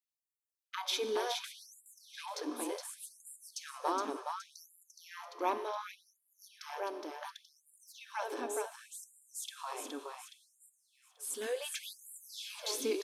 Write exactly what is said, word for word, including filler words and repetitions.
and she lurched to acquaintance, to her mom, and grandma, and granddad, and her brothers, stowed away. Slowly, huge suitcases